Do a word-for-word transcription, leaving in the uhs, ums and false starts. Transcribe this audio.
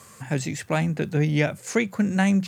has explained that the uh, frequent name